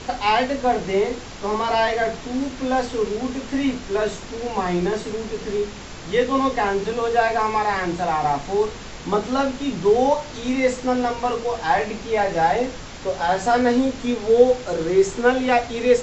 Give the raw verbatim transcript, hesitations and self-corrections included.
Add कर दें तो हमारा आएगा two plus root three plus two minus root three, ये दोनों कैंसिल हो जाएगा, हमारा आंसर आ रहा फोर। मतलब कि दो इरेशनल नंबर को ऐड किया जाए तो ऐसा नहीं कि वो रेशनल या इरेशनल